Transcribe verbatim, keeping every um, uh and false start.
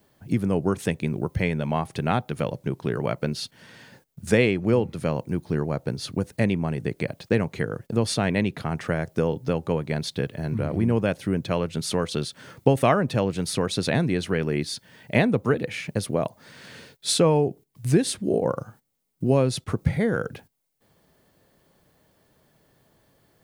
Even though we're thinking that we're paying them off to not develop nuclear weapons, they will develop nuclear weapons with any money they get. They don't care. They'll sign any contract. They'll they'll go against it. And mm-hmm. uh, we know that through intelligence sources, both our intelligence sources and the Israelis and the British as well. So this war was prepared